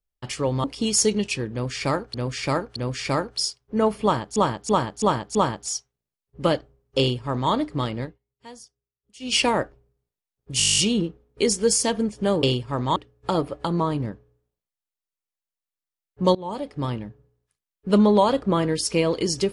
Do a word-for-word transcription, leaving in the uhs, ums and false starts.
Natural mod key signature, no sharp, no sharp, no sharps, no flats, flats, flats, flats, flats. But a harmonic minor has G sharp. G is the seventh note, a harmonic of a minor. Melodic minor. The melodic minor scale is different